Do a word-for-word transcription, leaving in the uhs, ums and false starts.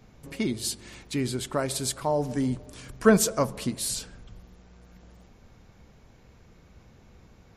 peace. Jesus Christ is called the Prince of Peace.